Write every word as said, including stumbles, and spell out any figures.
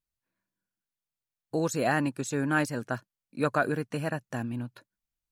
Uusi ääni kysyy naiselta, joka yritti herättää minut.